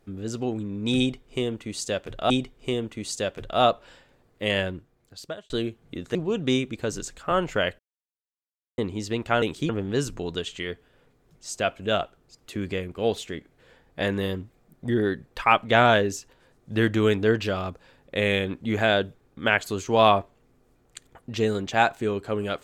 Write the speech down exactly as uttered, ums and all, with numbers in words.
invisible. We need him to step it up. We need him to step it up. And especially, you'd think he would be because it's a contract. And he's been kind of, kind of invisible this year. Stepped it up. Two-game goal streak. And then your top guys, they're doing their job. And you had Max Lajoie, Jalen Chatfield coming up